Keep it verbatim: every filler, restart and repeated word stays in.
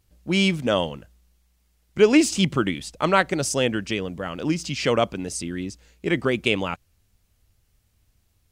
We've known. But at least he produced. I'm not going to slander Jaylen Brown. At least he showed up in this series. He had a great game last